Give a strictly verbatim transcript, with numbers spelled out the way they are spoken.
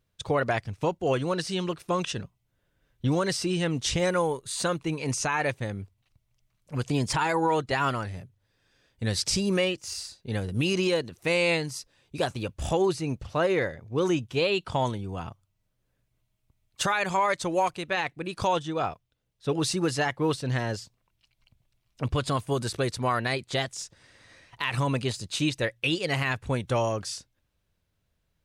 quarterback in football. You want to see him look functional. You want to see him channel something inside of him with the entire world down on him. You know, his teammates, you know, the media, the fans. You got the opposing player, Willie Gay, calling you out. Tried hard to walk it back, but he called you out. So we'll see what Zach Wilson has and puts on full display tomorrow night. Jets at home against the Chiefs. They're eight and a half point dogs.